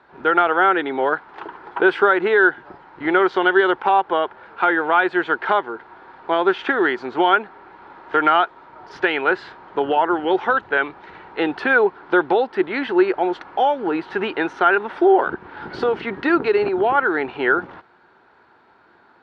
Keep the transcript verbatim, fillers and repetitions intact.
they're not around anymore. This right here, you notice on every other pop-up how your risers are covered. Well, there's two reasons. One, they're not stainless. The water will hurt them. And two, they're bolted usually almost always to the inside of the floor. So if you do get any water in here,